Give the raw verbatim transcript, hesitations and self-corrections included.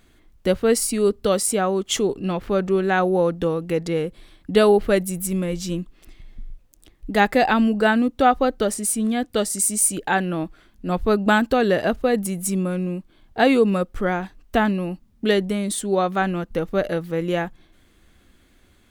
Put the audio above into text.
Teƒe siwo tɔ siawo tso nɔƒe ɖo la wɔ dɔ geɖe ɖe woƒe didime dzi, gake amuganutɔa ƒe tɔsisi nye tɔsisi si anɔ nɔƒe gbãtɔ le eƒe didime nu, eyome pra, Tano kple Deŋsu woava nɔ teƒe evelia.